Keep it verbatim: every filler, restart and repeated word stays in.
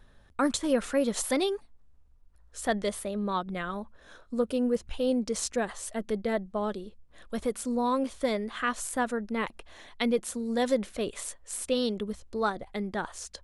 "Aren't they afraid of sinning?" said the same mob now, looking with pained distress at the dead body, with its long, thin, half-severed neck and its livid face stained with blood and dust.